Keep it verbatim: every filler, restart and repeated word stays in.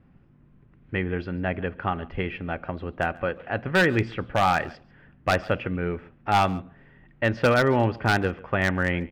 maybe there's a negative connotation that comes with that, but at the very least surprised by such a move. Um, and so everyone was kind of clamoring